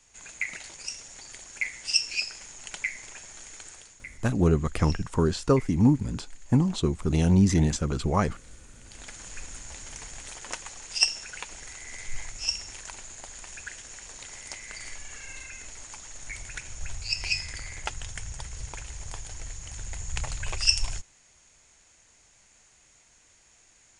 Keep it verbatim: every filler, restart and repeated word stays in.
That would have accounted for his stealthy movements, and also for the uneasiness of his wife.